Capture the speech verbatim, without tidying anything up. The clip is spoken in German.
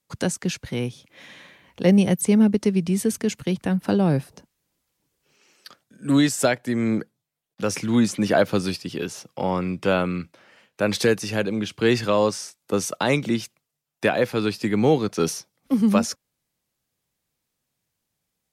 das Gespräch. Lenny, erzähl mal bitte, wie dieses Gespräch dann verläuft. Luis sagt ihm, dass Luis nicht eifersüchtig ist. Und ähm, dann stellt sich halt im Gespräch raus, dass eigentlich der eifersüchtige Moritz ist. Mhm. Was